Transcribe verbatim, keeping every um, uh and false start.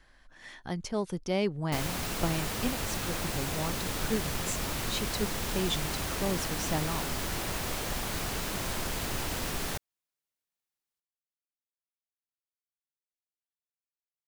until the day when, by an inexplicable want of prudence, she took occasion to close her salon.